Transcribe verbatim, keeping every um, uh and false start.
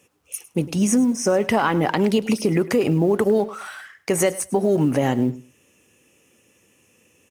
Mit diesem sollte eine angebliche Lücke im Modrow-Gesetz behoben werden.